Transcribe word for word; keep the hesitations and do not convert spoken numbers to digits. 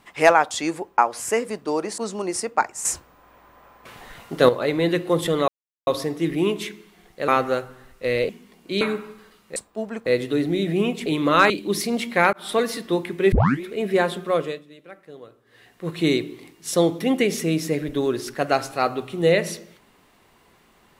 relativo aos servidores municipais. Então, a emenda constitucional cento e vinte, ela é, e público é, de dois mil e vinte, em maio, o sindicato solicitou que o prefeito enviasse um projeto de lei para a Câmara, porque são trinta e seis servidores cadastrados do Quines,